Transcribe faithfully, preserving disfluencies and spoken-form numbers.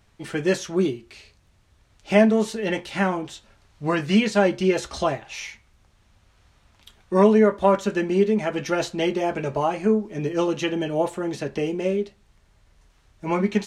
for this week handles an account where these ideas clash. Earlier parts of the meeting have addressed Nadab and Abihu and the illegitimate offerings that they made. And when we can